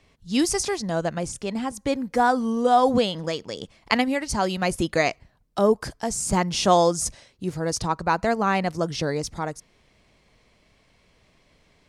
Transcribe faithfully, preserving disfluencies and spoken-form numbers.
You sisters know that my skin has been glowing lately, and I'm here to tell you my secret. Oak Essentials. You've heard us talk about their line of luxurious products.